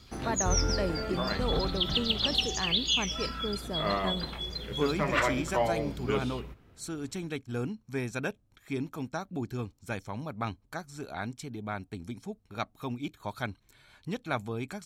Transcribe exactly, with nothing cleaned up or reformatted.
qua đó thúc đẩy tiến độ đầu tư các dự án hoàn thiện cơ sở hạ tầng. Với vị trí giáp danh thủ đô Hà Nội, sự chênh lệch lớn về giá đất khiến công tác bồi thường, giải phóng mặt bằng các dự án trên địa bàn tỉnh Vĩnh Phúc gặp không ít khó khăn, nhất là với các